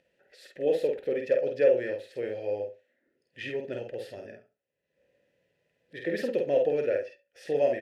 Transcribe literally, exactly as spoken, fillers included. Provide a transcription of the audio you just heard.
spôsob, ktorý ťa oddialuje od svojho životného poslania. Keby som to mal povedať slovami